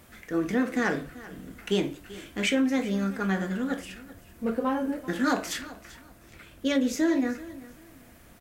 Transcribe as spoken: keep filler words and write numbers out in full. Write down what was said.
Estão entrando de calho, quente. Achamos ali uma camada de rodas. Uma camada de? De rodas. E ele disse, olha,